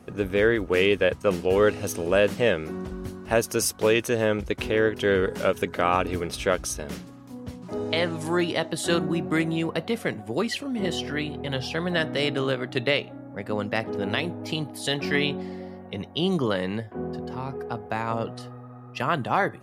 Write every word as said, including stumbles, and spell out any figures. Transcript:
the very way that the Lord has led him has displayed to him the character of the God who instructs him. Every episode we bring you a different voice from history in a sermon that they delivered today. We're going back to the nineteenth century in England to talk about John Darby.